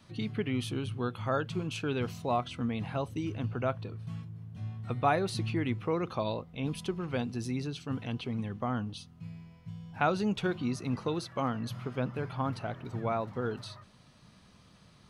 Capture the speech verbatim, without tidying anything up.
Turkey producers work hard to ensure their flocks remain healthy and productive. A biosecurity protocol aims to prevent diseases from entering their barns. Housing turkeys in closed barns prevent their contact with wild birds.